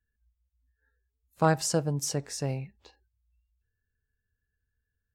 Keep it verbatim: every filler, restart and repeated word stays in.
five seven six eight.